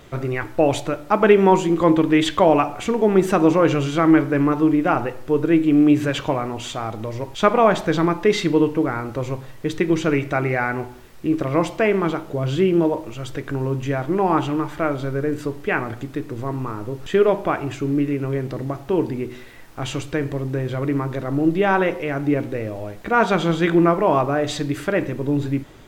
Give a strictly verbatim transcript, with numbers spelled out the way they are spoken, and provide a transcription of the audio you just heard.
Ordem aposta. Abrimos encontro de escola. Sono começados hoje os exames de maturidade. Poderei que mis escola nos sardos. Sabrò este esamattessi potuto cantos. Este curso de italiano. Intra os temas, a Quasimodo, as tecnologias noas, una frase de Renzo Piano, architetto fammato. S'Europa in su millenovecentoquattordici, a sos tempos della prima guerra mondiale e a dier de oe. Crasa sa segunda prova da essere differente, potons di